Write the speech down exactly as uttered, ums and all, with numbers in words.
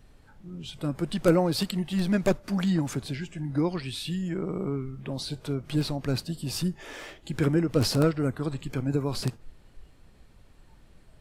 C'est un petit palan ici qui n'utilise même pas de poulie en fait, c'est juste une gorge ici, euh, dans cette pièce en plastique ici, qui permet le passage de la corde et qui permet d'avoir ces